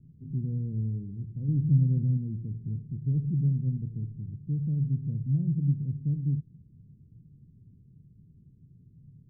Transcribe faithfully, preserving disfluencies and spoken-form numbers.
które zostały uhonorowane i te, które w przyszłości będą, bo to jeszcze wyświetlać, mają to być osoby,